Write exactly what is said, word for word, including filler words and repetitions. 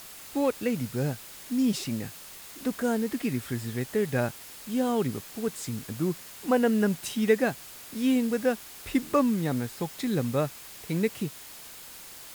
ꯄꯣꯠ ꯂꯩꯔꯤꯕ ꯃꯤꯁꯤꯡꯅ ꯗꯨꯀꯥꯟ ꯑꯗꯨꯒꯤ ꯔꯦꯐ꯭ꯔꯤꯖꯔꯦꯇꯔꯗ ꯌꯥꯎꯔꯤꯕ ꯄꯣꯠꯁꯤꯡ ꯑꯗꯨ ꯃꯅꯝ ꯅꯝꯊꯤꯔꯒ ꯌꯦꯡꯕꯗ ꯐꯤꯚꯝ ꯌꯥꯝꯅ ꯁꯣꯛꯆꯤꯜꯂꯝꯕ ꯊꯦꯡꯅꯈꯤ꯫